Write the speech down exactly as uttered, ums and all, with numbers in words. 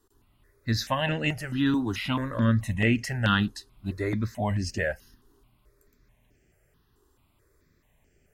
His final interview was shown on Today Tonight the day before his death.